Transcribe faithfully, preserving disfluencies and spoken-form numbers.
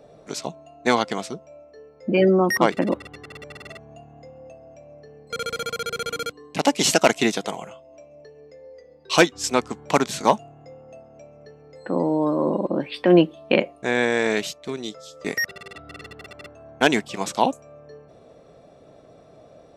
그래서電話かけます？電話かけろ。叩きしたから切れちゃったのかな。はい、スナックパルですがと、人に聞け。えー、人に聞け。何を聞きますか？